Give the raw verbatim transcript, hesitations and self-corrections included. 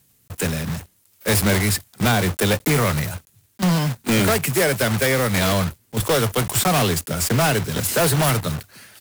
esimerkiksi määrittele ironia. Mm. Mm. Kaikki tiedetään, mitä ironia on, mutta koetapa kun sanallistaa se, määritellä se. Täysin mahdotonta.